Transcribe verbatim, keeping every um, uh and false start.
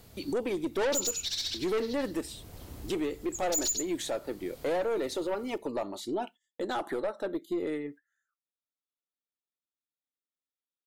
bu bilgi doğrudur, güvenilirdir gibi bir parametreyi yükseltebiliyor. Eğer öyleyse o zaman niye kullanmasınlar? E ne yapıyorlar? Tabii ki e,